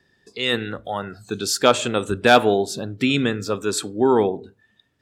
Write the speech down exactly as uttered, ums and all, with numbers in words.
in on the discussion of the devils and demons of this world.